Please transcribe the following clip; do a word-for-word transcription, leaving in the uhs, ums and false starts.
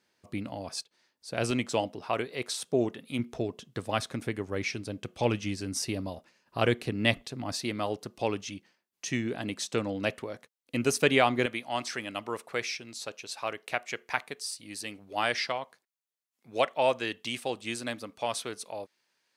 been asked. So as an example, how to export and import device configurations and topologies in C M L. How to connect my C M L topology to an external network. In this video, I'm going to be answering a number of questions such as how to capture packets using Wireshark. What are the default usernames and passwords of